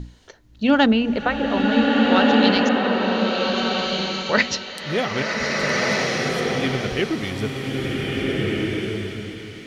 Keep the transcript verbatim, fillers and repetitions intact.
You know what I mean? If I could only watch N X T for it. Yeah, I mean, even the pay-per-views.